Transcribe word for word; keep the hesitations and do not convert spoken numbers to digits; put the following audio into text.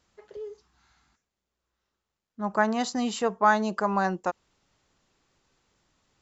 ну конечно еще паника ментов